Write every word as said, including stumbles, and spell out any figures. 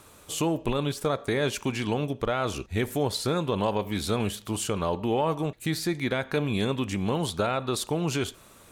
o plano estratégico de longo prazo, reforçando a nova visão institucional do órgão, que seguirá caminhando de mãos dadas com o gestor